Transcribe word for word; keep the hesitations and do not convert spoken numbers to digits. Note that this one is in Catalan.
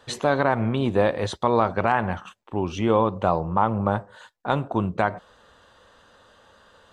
Aquesta gran mida és per la gran explosió del magma en contacte amb la superfície.